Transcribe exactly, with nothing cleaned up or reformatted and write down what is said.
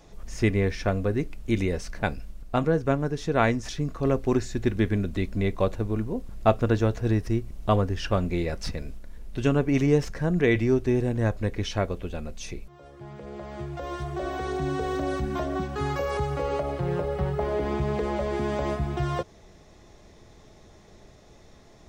Senior সাংবাদিক ইলিয়াস খান। আমরা আজ বাংলাদেশের আইন শৃঙ্খলা পরিস্থিতির বিভিন্ন দিক নিয়ে কথা বলবো। আপনারা যথারীতি আমাদের সঙ্গেই আছেন। তো জনাব ইলিয়াস খান, রেডিও তেহরানে আপনাকে স্বাগত জানাচ্ছি।